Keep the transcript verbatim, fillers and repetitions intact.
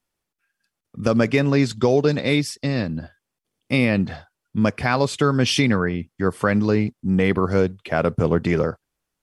the McGinley's Golden Ace Inn, and McAllister Machinery, your friendly neighborhood Caterpillar dealer.